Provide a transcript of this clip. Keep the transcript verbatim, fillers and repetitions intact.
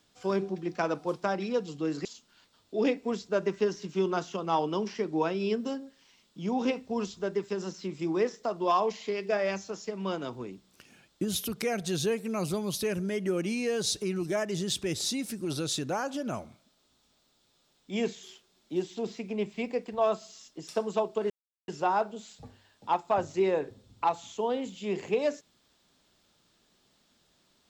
Foi publicada a portaria dos dois recursos. O recurso da Defesa Civil Nacional não chegou ainda e o recurso da Defesa Civil Estadual chega essa semana, Rui. Isso quer dizer que nós vamos ter melhorias em lugares específicos da cidade, não? Isso. Isso significa que nós estamos autorizados a fazer ações de restrição